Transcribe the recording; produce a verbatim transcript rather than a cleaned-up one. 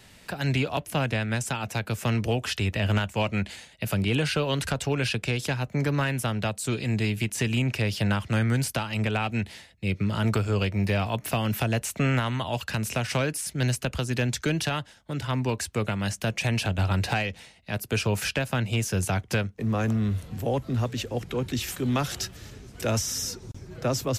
an die Opfer der Messerattacke von Brokstedt erinnert worden. Evangelische und katholische Kirche hatten gemeinsam dazu in die Vizelin-Kirche nach Neumünster eingeladen. Neben Angehörigen der Opfer und Verletzten nahmen auch Kanzler Scholz, Ministerpräsident Günther und Hamburgs Bürgermeister Tschentscher daran teil. Erzbischof Stefan Hesse sagte: In meinen Worten habe ich auch deutlich gemacht, dass das, was